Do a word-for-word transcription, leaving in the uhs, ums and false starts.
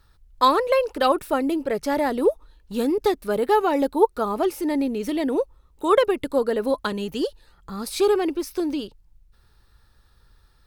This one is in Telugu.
ఆన్లైన్ క్రౌడ్ ఫండింగ్ ప్రచారాలు ఎంత త్వరగా వాళ్లకు కావలసినన్ని నిధులను కూడబెట్టుకోగలవో అనేది ఆశ్చర్యమనిపిస్తుంది.